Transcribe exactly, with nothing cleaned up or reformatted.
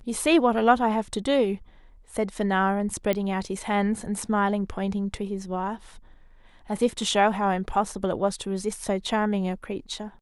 You see what a lot I have to do, said Fanarin, spreading out his hands and smiling, pointing to his wife, as if to show how impossible it was to resist so charming a creature.